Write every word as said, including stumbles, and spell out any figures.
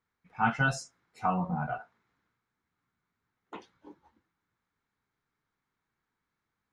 Patras Kalamata.